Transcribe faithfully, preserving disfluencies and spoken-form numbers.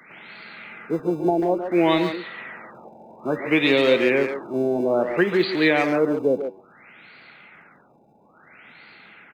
This is my next one. Next video, that is. And uh, previously I noted that